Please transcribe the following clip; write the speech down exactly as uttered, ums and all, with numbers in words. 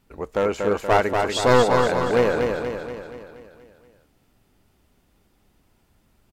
with those who are fighting for soul and wind.